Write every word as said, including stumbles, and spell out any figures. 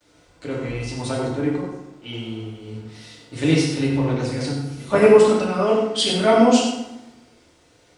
Creo que hicimos algo histórico y, y feliz, feliz por la clasificación. Oye, vuestro entrenador, sin Ramos,